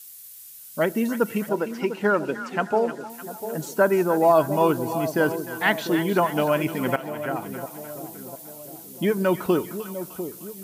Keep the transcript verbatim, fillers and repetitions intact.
Right? These are the people that take care of the temple and study the law of Moses. And he says, actually, you don't know anything about my job. You have no clue.